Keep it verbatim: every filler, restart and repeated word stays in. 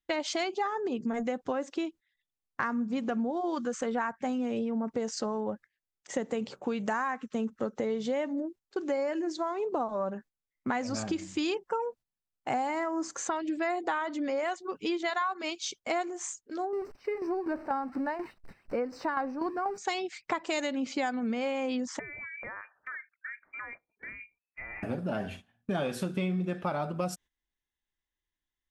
é cheio de amigo, mas depois que a vida muda, você já tem aí uma pessoa que você tem que cuidar, que tem que proteger, muito deles vão embora. Mas é. os que ficam é os que são de verdade mesmo, e geralmente eles não te julgam tanto, né? Eles te ajudam sem ficar querendo enfiar no meio. Sem... É verdade. Não, isso eu tenho me deparado bastante.